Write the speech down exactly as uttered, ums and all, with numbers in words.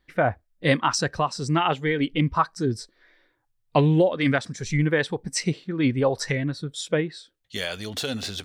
fair, um, asset classes, and that has really impacted a lot of the investment trust universe, but particularly the alternative space. Yeah, the alternatives